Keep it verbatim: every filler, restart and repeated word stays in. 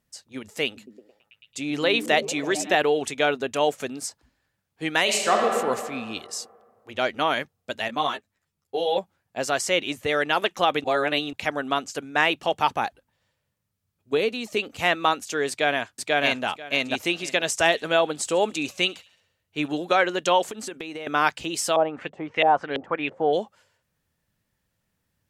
you would think. Do you leave that? Do you risk that all to go to the Dolphins, who may struggle for a few years? We don't know, but they might. Or, as I said, is there another club in where Cameron Munster may pop up at? Where do you think Cam Munster is going to is going to end up? And do you think he's going to stay at the Melbourne Storm? Do you think he will go to the Dolphins and be their marquee signing for two thousand twenty-four?